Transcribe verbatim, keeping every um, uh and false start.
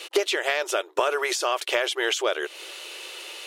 Get your hands on buttery soft cashmere sweaters